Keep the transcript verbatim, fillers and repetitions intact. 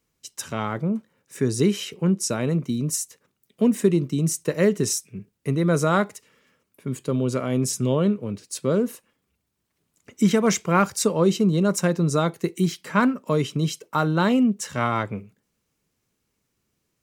tragen für sich und seinen Dienst und für den Dienst der Ältesten, indem er sagt, fünfter Mose eins, neun und zwölf, ich aber sprach zu euch in jener Zeit und sagte, ich kann euch nicht allein tragen.